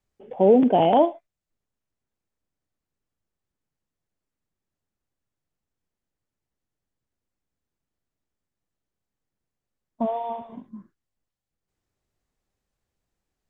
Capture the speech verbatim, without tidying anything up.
더운가요? 어,